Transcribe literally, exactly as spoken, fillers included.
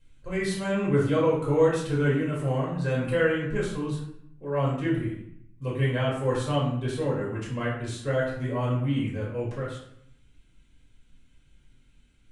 Policemen with yellow cords to their uniforms and carrying pistols were on duty, looking out for some disorder which might distract the ennui that oppressed